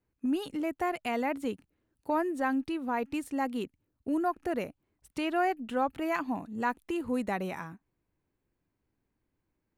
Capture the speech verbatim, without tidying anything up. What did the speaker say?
ᱢᱤᱫ ᱞᱮᱛᱟᱲ ᱮᱞᱟᱨᱡᱤᱠ ᱠᱚᱱᱡᱟᱝᱴᱤᱵᱷᱟइᱴᱤᱥ ᱞᱟᱹᱜᱤᱫ ᱩᱱᱚᱠᱛᱚ ᱨᱮ ᱥᱴᱮᱨᱭᱮᱰ ᱰᱨᱚᱯ ᱨᱮᱭᱟᱜ ᱦᱚᱸ ᱞᱟᱹᱠᱛᱤ ᱦᱩᱭ ᱫᱟᱲᱮᱭᱟᱜᱼᱟ ᱾